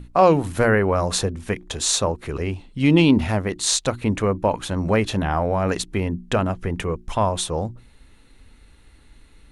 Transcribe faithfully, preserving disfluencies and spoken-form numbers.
"Oh, very well," said Victor sulkily. "You needn't have it stuck into a box and wait an hour while it's being done up into a parcel."